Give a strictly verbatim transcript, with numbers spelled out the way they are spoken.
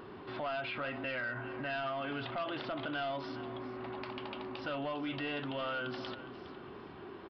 flash right there. Now, it was probably something else, so what we did was